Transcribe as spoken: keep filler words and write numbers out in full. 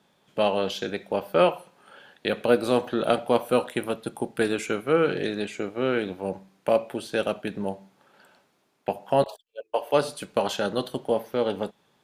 par chez les coiffeurs. Il y a par exemple un coiffeur qui va te couper les cheveux et les cheveux ils vont pas pousser rapidement. Par contre, parfois si tu pars chez un autre coiffeur, il va